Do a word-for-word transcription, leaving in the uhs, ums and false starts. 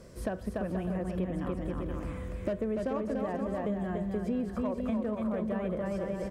subsequently has given up. But the result of that has been a disease called endocarditis.